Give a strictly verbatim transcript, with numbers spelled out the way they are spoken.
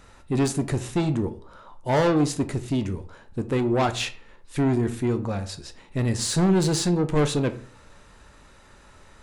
It is the cathedral, always the cathedral, that they watch through their field glasses. And as soon as a single person